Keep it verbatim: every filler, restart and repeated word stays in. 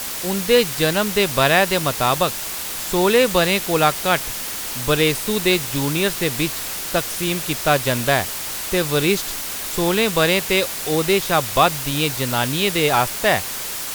उं'दे जनम दे ब'रै दे मताबक सोह्‌लें ब'रें कोला घट्ट बरेसू दे जूनियर्स दे बिच्च तक्सीम कीता जंदा ऐ ते वरिश्ठ सोह्‌लें ब'रें ते ओह्‌दे शा बद्ध दियें जनानियें दे आस्तै